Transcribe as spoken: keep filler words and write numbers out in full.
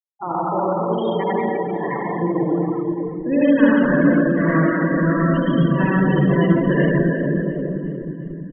ต่อคนที่ได้ศึกษาดูเรื่องราวของการศึกษาที่มีการเปลี่ยนแปลงเกิด